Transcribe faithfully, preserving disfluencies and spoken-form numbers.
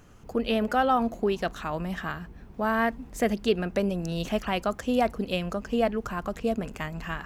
คุณเอมก็ลองคุยกับเขาไหมคะว่าเศรษฐกิจมันเป็นอย่างนี้ใครๆก็เครียดคุณเอมก็เครียดลูกค้าก็เครียดเหมือนกันค่ะ